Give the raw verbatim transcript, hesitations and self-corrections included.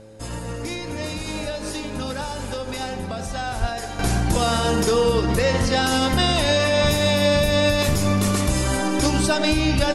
Y reías ignorándome al pasar cuando te llamé. Tus amigas